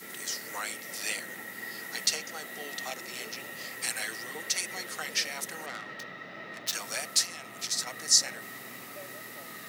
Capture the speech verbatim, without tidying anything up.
is right there. I take my bolt out of the engine and I rotate my crankshaft around until that tin, which is up at center,